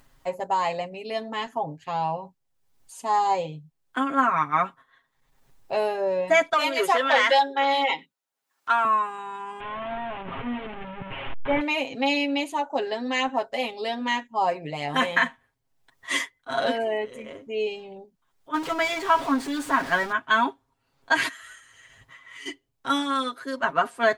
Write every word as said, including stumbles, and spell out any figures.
สบายๆและไม่เรื่องมากของเขาใช่เอาเหรอเออเจ๊ตรงเจ๊ไม่ชอบอยู่ใช่ไหมคนเรื่องมากอ๋อเจ๊ไม่ไม่ไม่ชอบคนเรื่องมากเพราะตัวเองเรื่องมากพออยู่แล้วไงโอเออจเคริงอ้วนก็ไม่ได้ชอบคนซื่อสัตย์อะไรมากเอ้า เออคือแบบว่าเฟิร์ส